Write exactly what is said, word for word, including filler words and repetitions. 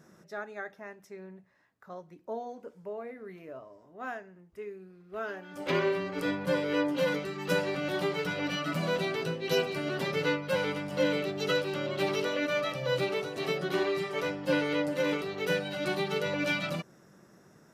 Johnny Arcand tune called The Old Boy Reel. One, two, one, two.